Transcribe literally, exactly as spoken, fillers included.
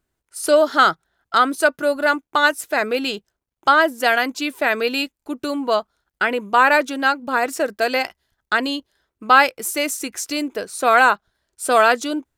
so हां आमचो programme पांच फॅमिली पांच जाणांची फॅमिली कुटूंब आनी बारा जुनाक भायर सरतले आनी बाय से सिक्सटीन्थ सोळा, सोळा जून